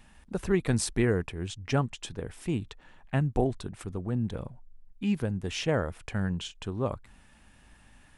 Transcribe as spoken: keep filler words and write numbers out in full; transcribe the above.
The three conspirators jumped to their feet and bolted for the window. Even the sheriff turned to look.